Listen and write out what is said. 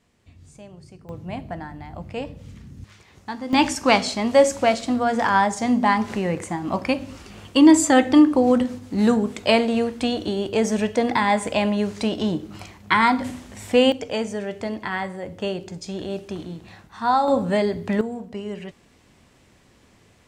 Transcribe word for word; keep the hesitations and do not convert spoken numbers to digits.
Same उसी code में बनाना है. Okay, now the next question, this question was asked in bank P O exam. Okay, in a certain code loot, L U T E is written as M U T E and fate is written as gate, G A T E. How will blue be written?